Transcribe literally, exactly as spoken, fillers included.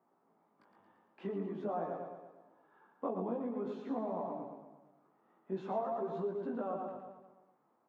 King Uzziah. But when he was strong, his heart was lifted up